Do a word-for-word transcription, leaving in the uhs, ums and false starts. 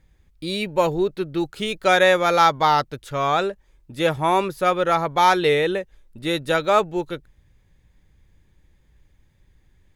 ई बहुत दुखी करयवला बात छल जे हमसभ रहबा लेल जे जगह बुक